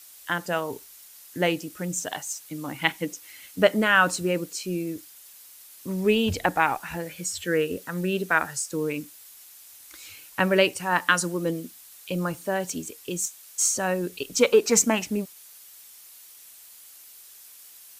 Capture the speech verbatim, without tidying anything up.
adult lady princess in my head. But now to be able to read about her history and read about her story and relate to her as a woman in my thirties is so, it, it just makes me